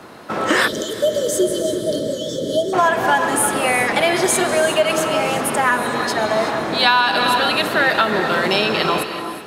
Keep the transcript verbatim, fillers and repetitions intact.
A lot of fun this year, and it was just a really good experience to have with each other. Yeah, it was really good for um, learning and also